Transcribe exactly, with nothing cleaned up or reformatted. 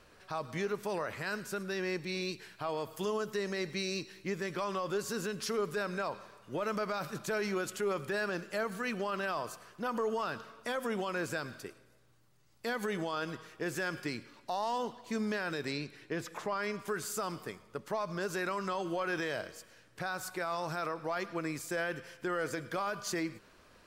how beautiful or handsome they may be, how affluent they may be. You think, oh no, this isn't true of them. No, what I'm about to tell you is true of them and everyone else. Number one, everyone is empty. Everyone is empty. All humanity is crying for something. The problem is they don't know what it is. Pascal had it right when he said there is a God-shaped